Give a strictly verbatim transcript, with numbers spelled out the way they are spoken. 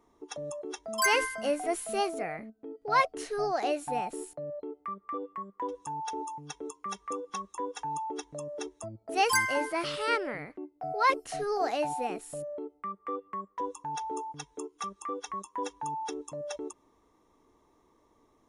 This is a scissor. What tool is this? This is a hammer. What tool is this?